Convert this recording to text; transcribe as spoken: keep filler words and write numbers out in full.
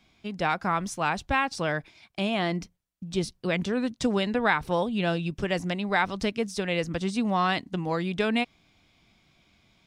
dot com slash bachelor and just enter the, to win the raffle. You know, you put as many raffle tickets, donate as much as you want. The more you donate,